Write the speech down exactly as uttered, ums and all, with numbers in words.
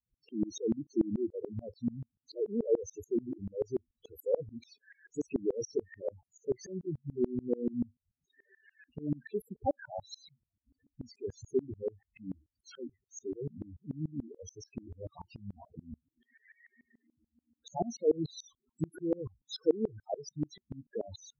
som vi så lige til i løbet af den her time. Så udover selvfølgelig en masse til forbud, så skal vi også have for eksempel nogle, nogle kristne podcasts. Vi skal selvfølgelig have de tre sædvanlige uge, og så skal vi have rettigheden. Samtales, vi kører tredje afsnit i deres